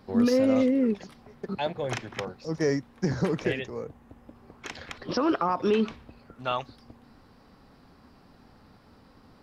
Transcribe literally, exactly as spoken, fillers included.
I'm going through first. Okay, okay, go on. Can someone op me? No.